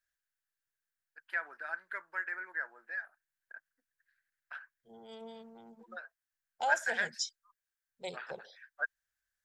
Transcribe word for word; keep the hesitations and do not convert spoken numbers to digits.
क्या बोलते हैं, अनकंफर्टेबल को क्या बोलते हैं? असहज। बिल्कुल।